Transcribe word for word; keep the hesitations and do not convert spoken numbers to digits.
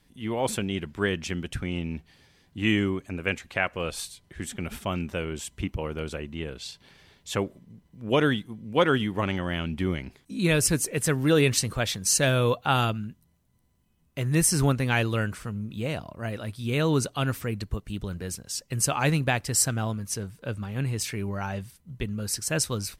you also need a bridge in between you and the venture capitalist who's going to fund those people or those ideas. So what are you, what are you running around doing? You know, so it's it's a really interesting question. So, um, and this is one thing I learned from Yale, right? Like Yale was unafraid to put people in business. And so I think back to some elements of, of my own history where I've been most successful is